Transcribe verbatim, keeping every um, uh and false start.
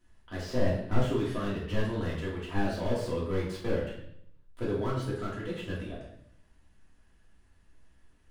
I said, how shall we find a gentle nature which has also a great spirit? For the one is the contradiction of the other.